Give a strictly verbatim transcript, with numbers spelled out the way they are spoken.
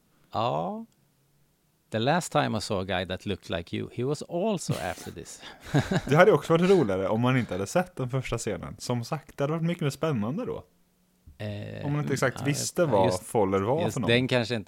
Ja. The last time I saw a guy that looked like you, he was also after this. Det hade också varit roligare om man inte hade sett den första scenen. Som sagt, det hade varit mycket mer spännande då. Eh, om man inte exakt ja, visste vad just, Foller var just för någon. Den kanske, inte,